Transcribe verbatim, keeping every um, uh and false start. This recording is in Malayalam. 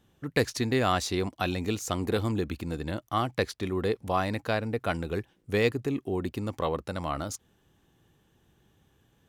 ഒരു ടെക്സ്റ്റിന്റെ ആശയം അല്ലെങ്കിൽ സംഗ്രഹം ലഭിക്കുന്നതിന് ആ ടെക്സ്റ്റിലൂടെ വായനക്കാരന്റെ കണ്ണുകൾ വേഗത്തിൽ ഓടിക്കുന്ന പ്രവർത്തനമാണ് സ്കിമ്മിംഗ്.